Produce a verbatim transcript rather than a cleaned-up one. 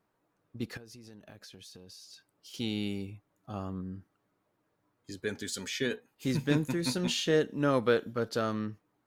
because he's an exorcist, he um he's been through some shit. He's been through some shit. No, but but um